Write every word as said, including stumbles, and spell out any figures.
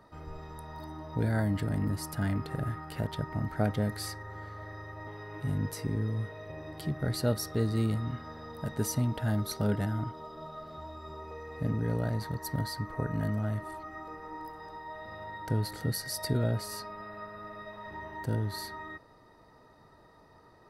We are enjoying this time to catch up on projects and to keep ourselves busy and at the same time slow down and realize what's most important in life. Those closest to us, those